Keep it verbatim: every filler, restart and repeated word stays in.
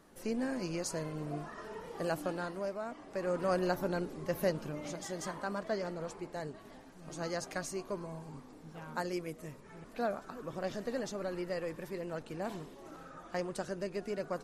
Y es en, en la zona nueva, pero no en la zona de centro, o sea, es en Santa Marta llegando al hospital, o sea, ya es casi como ya. Al límite. Claro, a lo mejor hay gente que le sobra el dinero y prefiere no alquilarlo. Hay mucha gente que tiene cuatro